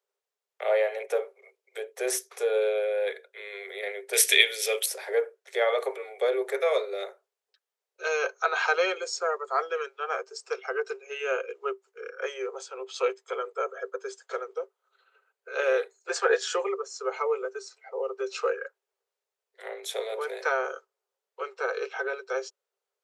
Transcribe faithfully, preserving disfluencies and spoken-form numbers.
اه يعني انت بتست آه، م- يعني بتست ايه بالظبط؟ حاجات ليها علاقة بالموبايل وكده ولا؟ آه، انا حاليا لسه بتعلم ان انا اتست الحاجات اللي هي الويب، آه، اي مثلا ويب سايت الكلام ده، بحب اتست الكلام ده. آه، مم. لسه ما لقيتش شغل بس بحاول اتست الحوار ده شويه يعني. آه، ان شاء الله وانت تلاقي. وانت ايه الحاجه اللي انت عايز؟